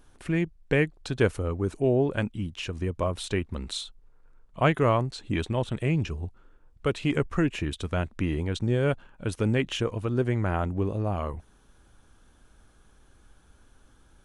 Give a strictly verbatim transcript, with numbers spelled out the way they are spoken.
Fleay begged to differ with all and each of the above statements. I grant he is not an angel, but he approaches to that being as near as the nature of a living man will allow.